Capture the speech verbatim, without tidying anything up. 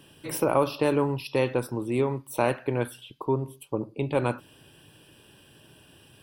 In Wechselausstellungen stellt das Museum zeitgenössische Kunst von internationalen